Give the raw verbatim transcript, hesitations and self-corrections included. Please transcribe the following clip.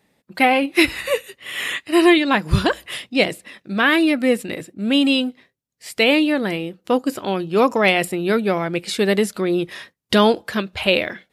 Okay. And I know you're like, what? Yes. Mind your business, meaning stay in your lane, focus on your grass in your yard, making sure that it's green. Don't compare.